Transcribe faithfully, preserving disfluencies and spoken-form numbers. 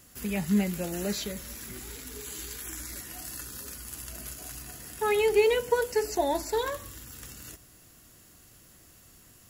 Yum and delicious. Are you gonna put the sauce on?